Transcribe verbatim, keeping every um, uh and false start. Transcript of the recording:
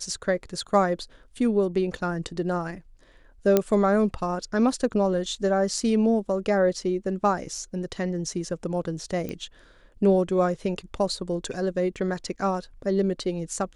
as Craig describes, few will be inclined to deny. Though for my own part, I must acknowledge that I see more vulgarity than vice in the tendencies of the modern stage, nor do I think it possible to elevate dramatic art by limiting its subject